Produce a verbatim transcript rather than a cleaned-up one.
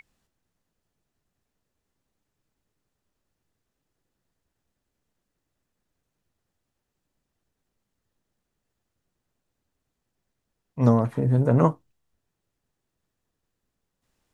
No, definitivamente no.